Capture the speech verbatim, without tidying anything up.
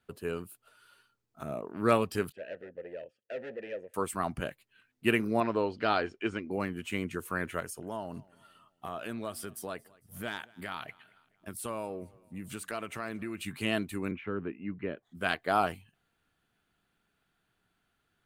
relative, uh, relative to everybody else. Everybody has a first round pick. Getting one of those guys isn't going to change your franchise alone, uh, unless it's like that guy. And so you've just got to try and do what you can to ensure that you get that guy.